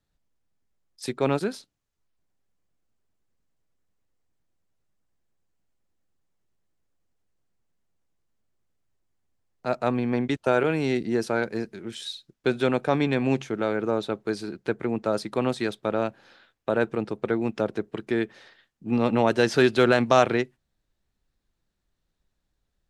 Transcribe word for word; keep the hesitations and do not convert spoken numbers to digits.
¿Sí conoces? A, a mí me invitaron y, y esa, eh, ush, pues yo no caminé mucho, la verdad, o sea, pues eh, te preguntaba si conocías para, para de pronto preguntarte, porque no, no vaya, soy yo la embarre.